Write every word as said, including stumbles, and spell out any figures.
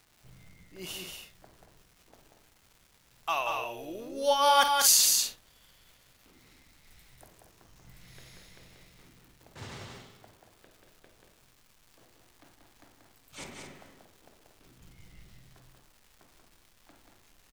Oh, what?